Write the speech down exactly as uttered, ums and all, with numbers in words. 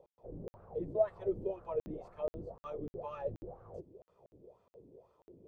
If I could afford one of these colours, I would buy it.